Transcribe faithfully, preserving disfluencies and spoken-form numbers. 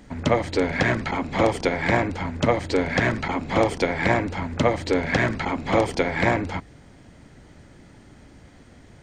Puff the hand pump, puff the hand pump, puff the hand pump, puff the hand pump, puff the hand pump, puff the hand pump.